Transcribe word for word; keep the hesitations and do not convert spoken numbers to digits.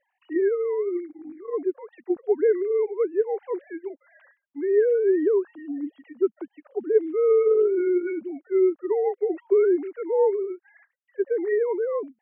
Et euh, on a des principaux problèmes, on va dire, en fin de saison. Mais euh, il y a aussi une multitude d'autres petits problèmes euh, donc, euh, que l'on rencontre, et notamment euh, cette année on a un